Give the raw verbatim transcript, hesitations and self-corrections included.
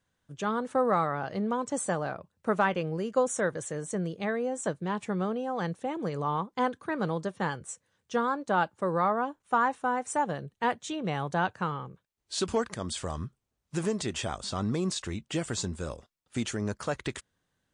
John Ferrara in Monticello, providing legal services in the areas of matrimonial and family law and criminal defense. john dot ferrara five five seven at gmail dot com. Support comes from The Vintage House on Main Street, Jeffersonville, featuring eclectic